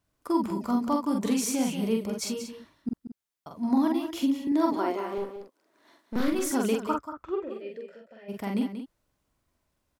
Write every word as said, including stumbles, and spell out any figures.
को भूकम्पको दृश्य हेरेपछि मनै खिन्न भएर आयो। मानिसहरूले कति धेरै दुःख पाएका नि।